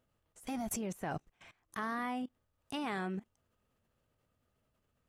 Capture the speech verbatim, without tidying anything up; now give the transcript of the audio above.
Say that to yourself. I am